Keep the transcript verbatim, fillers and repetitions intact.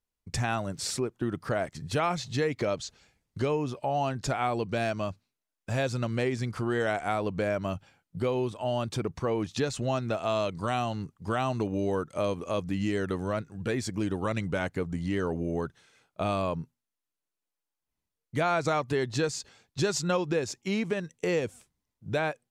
talent slip through the cracks. Josh Jacobs goes on to Alabama, has an amazing career at Alabama, goes on to the pros, just won the uh, ground ground award of, of the year, the run basically the running back of the year award. Um, guys out there, just just know this, even if that